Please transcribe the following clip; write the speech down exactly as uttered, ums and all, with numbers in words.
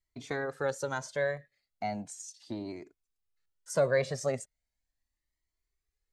teacher for a semester, and he so graciously